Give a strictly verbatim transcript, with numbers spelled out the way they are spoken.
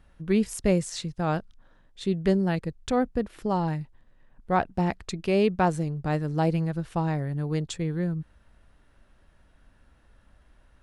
A brief space, she thought, she'd been like a torpid fly, brought back to gay buzzing by the lighting of a fire in a wintry room.